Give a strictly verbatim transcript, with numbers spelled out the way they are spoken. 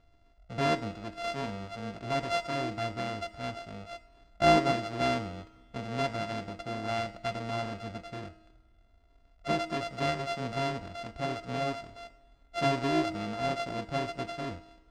burdened with sins and led astray by various passions, always learning and never able to arrive at a knowledge of the truth. Just as Jannes and Jambres opposed Moses, so these men also opposed the truth,